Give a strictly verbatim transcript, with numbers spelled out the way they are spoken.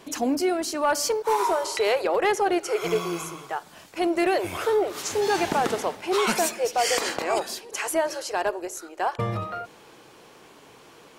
정지훈 씨와 신봉선 씨의 열애설이 제기되고 있습니다. 팬들은 큰 충격에 빠져서 패닉 상태에 빠졌는데요. 자세한 소식 알아보겠습니다.